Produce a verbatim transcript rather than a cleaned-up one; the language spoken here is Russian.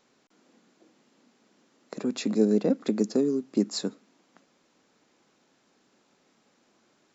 короче говоря приготовила пиццу